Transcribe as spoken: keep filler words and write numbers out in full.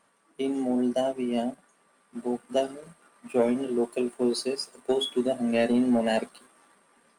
In Moldavia, Bogdan joined local forces opposed to the Hungarian monarchy.